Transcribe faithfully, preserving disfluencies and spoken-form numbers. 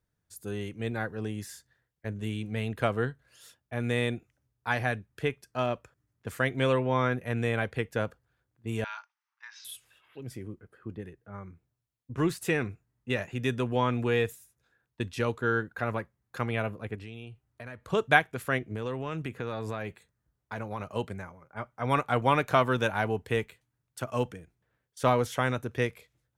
It's the midnight release and the main cover. And then I had picked up the Frank Miller one, and then I picked up the, uh, this, let me see who who did it. Um, Bruce Timm. Yeah, he did the one with the Joker kind of like coming out of like a genie. And I put back the Frank Miller one because I was like, I don't want to open that one. I, I want I want a cover that I will pick to open. So I was trying not to pick